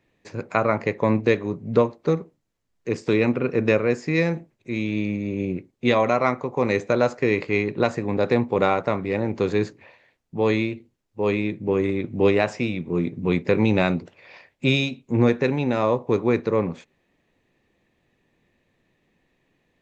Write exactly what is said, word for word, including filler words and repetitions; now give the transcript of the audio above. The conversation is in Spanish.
arranqué con The Good Doctor, estoy en re- de Resident y, y ahora arranco con esta, las que dejé la segunda temporada también, entonces voy, voy, voy, voy así, voy, voy terminando. Y no he terminado Juego de Tronos.